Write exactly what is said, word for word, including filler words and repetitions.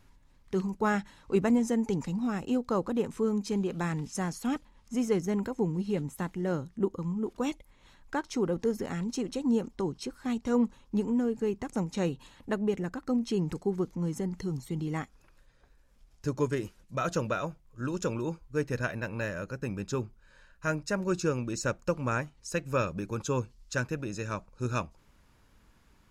Từ hôm qua, Ủy ban Nhân dân tỉnh Khánh Hòa yêu cầu các địa phương trên địa bàn rà soát, di dời dân các vùng nguy hiểm sạt lở, lũ ống, lũ quét. Các chủ đầu tư dự án chịu trách nhiệm tổ chức khai thông những nơi gây tắc dòng chảy, đặc biệt là các công trình thuộc khu vực người dân thường xuyên đi lại. Thưa quý vị, bão chồng bão, lũ chồng lũ gây thiệt hại nặng nề ở các tỉnh miền Trung. Hàng trăm ngôi trường bị sập tốc mái, sách vở bị cuốn trôi, trang thiết bị dạy học hư hỏng.